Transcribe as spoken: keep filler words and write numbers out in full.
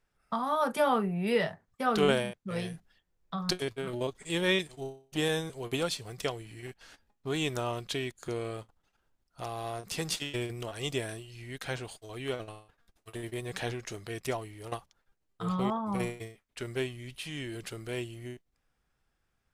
哦，钓鱼，钓鱼还对，可以。嗯，对对，我因为我边我比较喜欢钓鱼，所以呢，这个啊、天气暖一点，鱼开始活跃了，我这边就开始准备钓鱼了，我会准哦，备准备渔具，准备鱼